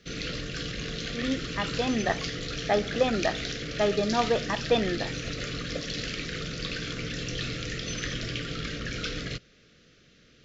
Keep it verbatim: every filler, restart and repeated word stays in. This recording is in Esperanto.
Li atendas kaj plendas kaj denove atendas.